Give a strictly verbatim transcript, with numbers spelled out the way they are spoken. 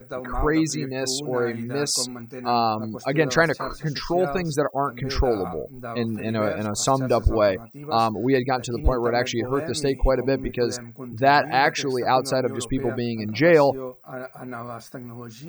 craziness or a miss, um, again, trying to c- control things that aren't controllable in, in, a, in a summed up way. Um, we had gotten to the point where it actually hurt the state quite a bit because that actually, outside of just people being in jail,